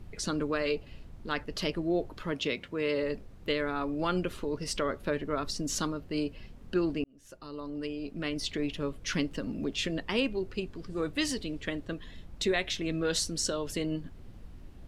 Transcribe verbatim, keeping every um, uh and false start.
underway, like the Take a Walk project, where there are wonderful historic photographs in some of the buildings along the main street of Trentham, which enable people who are visiting Trentham to actually immerse themselves in